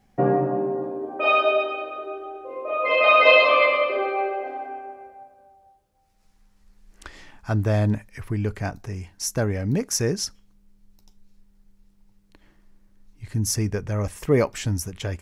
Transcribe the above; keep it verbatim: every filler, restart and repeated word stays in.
And then if we look at the stereo mixes, you can see that there are three options that J